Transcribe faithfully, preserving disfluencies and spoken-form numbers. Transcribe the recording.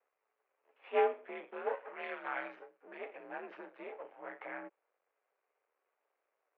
Few people realize the immensity of Wiccan.